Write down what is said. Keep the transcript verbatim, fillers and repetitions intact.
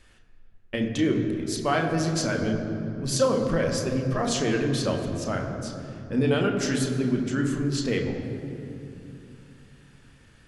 And Duke, in spite of his excitement, was so impressed that he prostrated himself in silence, and then unobtrusively withdrew from the stable.